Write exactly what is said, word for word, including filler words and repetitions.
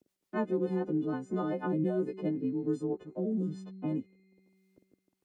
After what happened last night, I know that Kennedy will resort to almost anything.